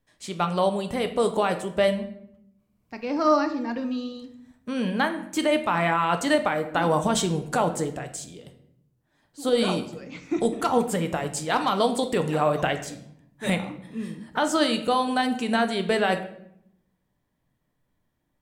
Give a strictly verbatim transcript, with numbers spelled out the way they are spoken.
是网络媒体报歌的主编。大家好，我是纳鲁咪。嗯，咱即礼拜啊，即礼拜台湾发生有够侪代志的，所以有够侪代志，啊嘛拢足重要的代志。嘿，嗯，啊，所以讲咱今仔日要来